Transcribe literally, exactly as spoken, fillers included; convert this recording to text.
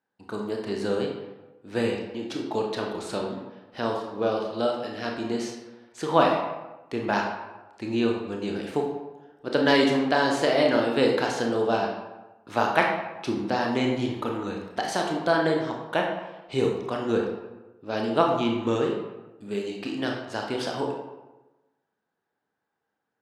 Công nhất thế giới về những trụ cột trong cuộc sống: health, wealth, love and happiness, sức khỏe, tiền bạc, tình yêu và niềm hạnh phúc. Và tập này chúng ta sẽ nói về Casanova và cách chúng ta nên nhìn con người. Tại sao chúng ta nên học cách hiểu con người và những góc nhìn mới về những kỹ năng giao tiếp xã hội.